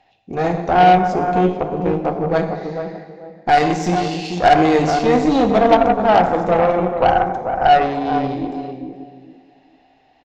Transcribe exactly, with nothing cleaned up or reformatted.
né? Tá, não sei o que, papo vem, papo vai, papo vai. Aí ele se. A menina disse, filhazinha, bora lá pra casa, ela tava lá no quarto. Aí.